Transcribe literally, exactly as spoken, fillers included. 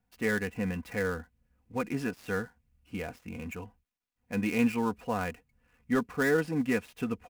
stared at him in terror. "What is it, sir?" he asked the angel. And the angel replied, "Your prayers and gifts to the